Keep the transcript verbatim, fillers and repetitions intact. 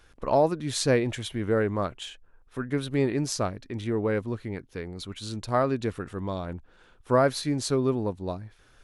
But all that you say interests me very much, for it gives me an insight into your way of looking at things, which is entirely different from mine, for I have seen so little of life.